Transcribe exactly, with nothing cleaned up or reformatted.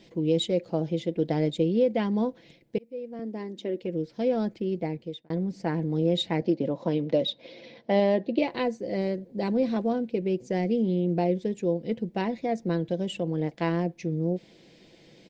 پویش کاهش دو درجه‌ای دما بپیوندن، چرا که روزهای آتی در کشورمون سرمایه شدیدی رو خواهیم داشت. دیگه از دمای هوا هم که بگذریم، برای روز جمعه تو برخی از مناطق شمال غرب، جنوب